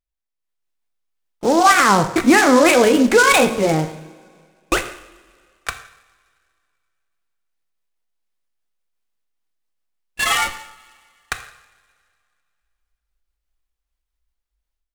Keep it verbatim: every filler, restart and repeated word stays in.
Wow, you're really good at this!